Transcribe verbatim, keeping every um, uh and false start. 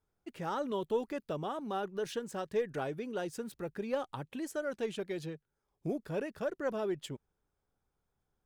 મને ખ્યાલ નહોતો કે તમામ માર્ગદર્શન સાથે ડ્રાઇવિંગ લાઇસન્સ પ્રક્રિયા આટલી સરળ થઈ શકે છે. હું ખરેખર પ્રભાવિત છું!